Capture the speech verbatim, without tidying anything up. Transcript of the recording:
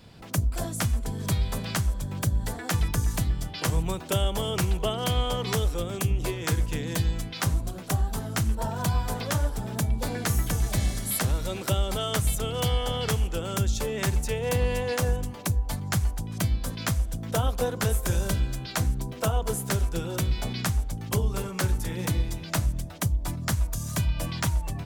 Ұмытамын барлығын ерке, саған ғана сырымды шертем. Тағдыр бізді табыстырды бұл өмірде.